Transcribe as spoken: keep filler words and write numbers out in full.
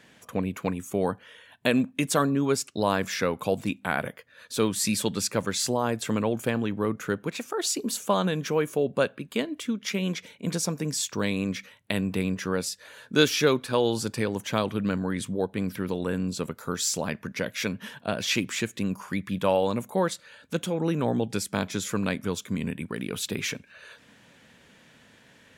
twenty twenty-four. And it's our newest live show called The Attic. So Cecil discovers slides from an old family road trip, which at first seems fun and joyful, but begin to change into something strange and dangerous. The show tells a tale of childhood memories warping through the lens of a cursed slide projection, a shape-shifting creepy doll, and of course, the totally normal dispatches from Nightville's community radio station.